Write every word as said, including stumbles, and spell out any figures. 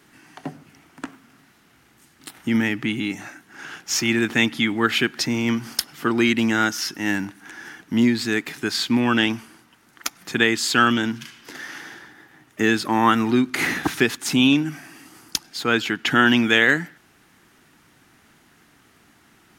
You may be seated. Thank you, worship team, for leading us in music this morning. Today's sermon is on Luke fifteen. So as you're turning there,